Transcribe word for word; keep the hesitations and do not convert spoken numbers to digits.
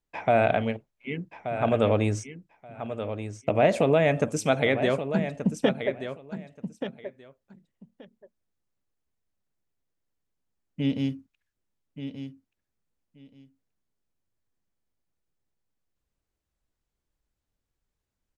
أمير خليل، محمد غليظ. محمد غليظ. طب عايش والله، يعني أنت بتسمع الحاجات طب دي عايش أهو. والله، يعني انت بتسمع الحاجات دي اهو. والله يعني انت بتسمع الحاجات دي اهو. م- م- م- م-